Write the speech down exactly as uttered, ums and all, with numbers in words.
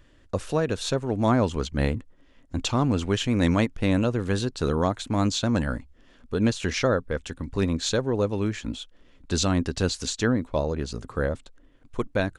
A flight of several miles was made, and Tom was wishing they might pay another visit to the Roxmond Seminary, but Mister Sharp, after completing several evolutions designed to test the steering qualities of the craft, put back